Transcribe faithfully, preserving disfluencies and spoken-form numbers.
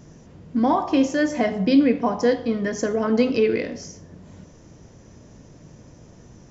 More cases have been reported in the surrounding areas.